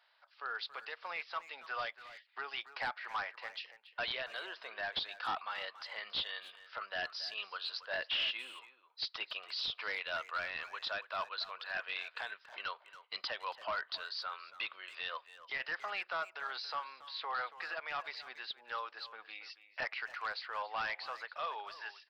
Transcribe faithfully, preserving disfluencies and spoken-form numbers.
first, but definitely something to like really capture my attention. Uh, yeah, another thing that actually caught my attention from that scene was just that shoe sticking straight up, right? Which I thought was going to have a kind of, you know, integral part to some big reveal. Yeah, definitely thought there was some sort of, because I mean, obviously we just know this movie's extraterrestrial-like, so I was like, oh, is this